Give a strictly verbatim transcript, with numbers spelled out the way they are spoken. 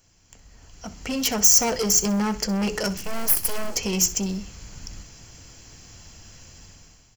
A pinch of salt is enough to make a veal stew tasty.